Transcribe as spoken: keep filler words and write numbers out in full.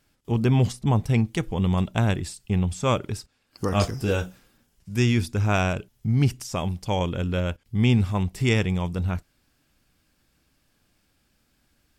Och det måste man tänka på när man är i, inom service. Verkligen. Att eh, det är just det här, mitt samtal eller min hantering av den här.